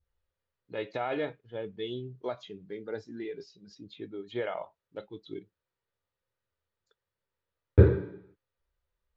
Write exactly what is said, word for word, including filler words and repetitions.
Da Itália já é bem latino, bem brasileiro, assim, no sentido geral da cultura.